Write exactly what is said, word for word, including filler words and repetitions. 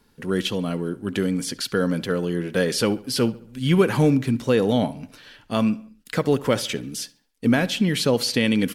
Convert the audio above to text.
Rachel and I were, were doing this experiment earlier today. So so you at home can play along. Um, couple of questions. Imagine yourself standing in